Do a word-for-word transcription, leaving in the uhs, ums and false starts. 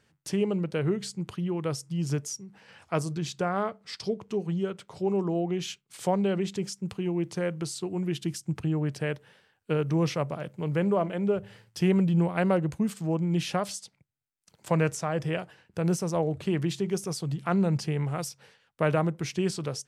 Themen mit der höchsten Prio, dass die sitzen. Also dich da strukturiert, chronologisch von der wichtigsten Priorität bis zur unwichtigsten Priorität äh, durcharbeiten. Und wenn du am Ende Themen, die nur einmal geprüft wurden, nicht schaffst, von der Zeit her, dann ist das auch okay. Wichtig ist, dass du die anderen Themen hast, weil damit bestehst du das